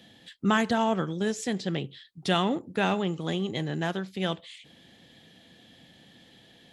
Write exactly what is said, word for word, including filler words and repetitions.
My daughter, listen to me. Don't go and glean in another field.